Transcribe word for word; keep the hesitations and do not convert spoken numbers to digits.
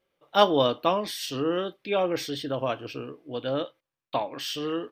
啊，我当时第二个实习的话，就是我的导师